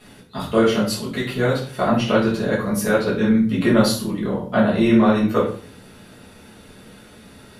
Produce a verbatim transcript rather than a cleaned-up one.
Nach Deutschland zurückgekehrt, veranstaltete er Konzerte im "Beginner Studio", einer ehemaligen Ver